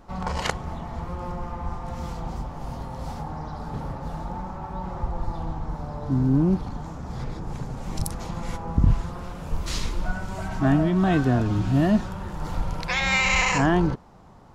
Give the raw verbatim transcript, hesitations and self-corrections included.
Hmm. Angry my darling, huh? Angry.